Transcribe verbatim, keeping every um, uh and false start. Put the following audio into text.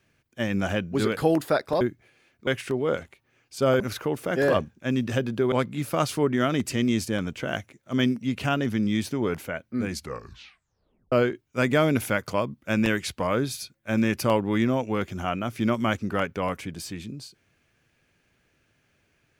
and they had to was do it. Was it called Fat Club? Extra work. So it was called Fat yeah. Club, and you had to do it. Like, you fast forward, you're only ten years down the track. I mean, you can't even use the word fat mm. these days. So they go into Fat Club and they're exposed and they're told, well, you're not working hard enough. You're not making great dietary decisions.